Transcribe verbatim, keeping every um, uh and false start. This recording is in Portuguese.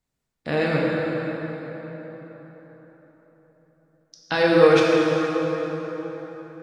É, ué. Ah, eu gosto.